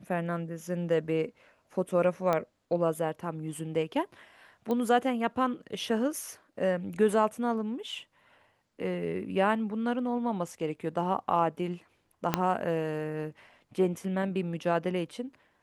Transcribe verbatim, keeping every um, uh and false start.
Fernandez'in de bir fotoğrafı var o lazer tam yüzündeyken. Bunu zaten yapan şahıs e, gözaltına alınmış. E, Yani bunların olmaması gerekiyor. Daha adil, daha e, centilmen bir mücadele için